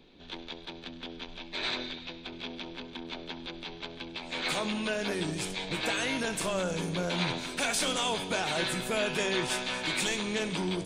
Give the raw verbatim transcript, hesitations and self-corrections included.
Komme nicht mit deinen Träumen, hör schon auf, behalte sie für dich. Die klingen gut,